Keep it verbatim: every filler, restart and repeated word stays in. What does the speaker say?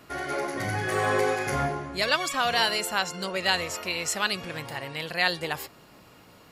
Y hablamos ahora de esas novedades que se van a implementar en el Real de la Fe.